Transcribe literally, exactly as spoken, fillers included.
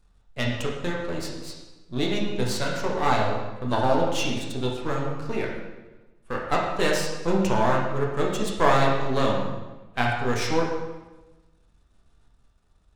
and took their places, leaving the central aisle from the Hall of Chiefs to the throne clear, for up this Otar would approach his bride alone after a short